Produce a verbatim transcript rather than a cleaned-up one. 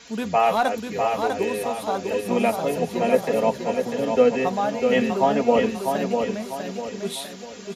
पूरे भारत पूरे भारत दो सौ साल दो लाख मुख्तलिफ इराक़ दاده امکان وارد